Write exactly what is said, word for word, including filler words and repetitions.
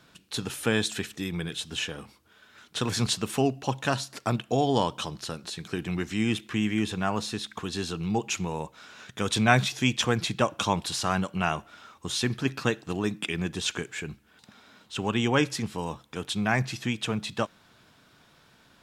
to the first fifteen minutes of the show. To listen to the full podcast and all our content, including reviews, previews, analysis, quizzes and much more, go to ninety-three twenty dot com to sign up now, or simply click the link in the description. So what are you waiting for? Go to ninety-three twenty dot com.